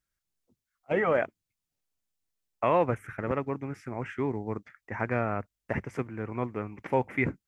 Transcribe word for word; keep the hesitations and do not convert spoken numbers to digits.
ايوه يعني. اه بس خلي بالك برضه ميسي معهوش يورو برضه، دي حاجه تحتسب لرونالدو المتفوق فيها.